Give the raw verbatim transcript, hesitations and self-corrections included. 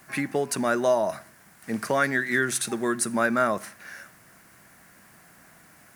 people to my law. Incline your ears to the words of my mouth.